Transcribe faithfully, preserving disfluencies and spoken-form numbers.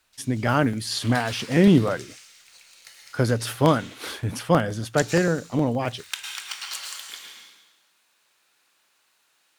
Ngannou smash anybody because that's fun. It's fun. As a spectator, I'm gonna watch it.